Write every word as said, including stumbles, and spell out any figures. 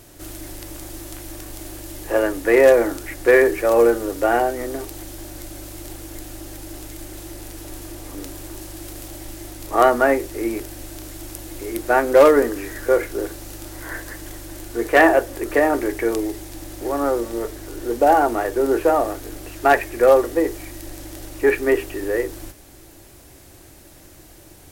Telling beer and spirits all in the barn, you know. My mate, he he banged oranges across the the, ca the counter to one of the, the barmaids the other side and smashed it all to bits. Just missed his head.